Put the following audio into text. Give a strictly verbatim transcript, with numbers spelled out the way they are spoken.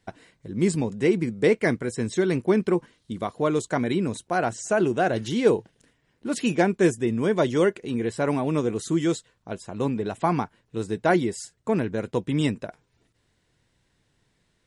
El mismo David Beckham presenció el encuentro y bajó a los camerinos para saludar a Gio. Los Gigantes de Nueva York ingresaron a uno de los suyos al Salón de la Fama. Los detalles con Alberto Pimienta.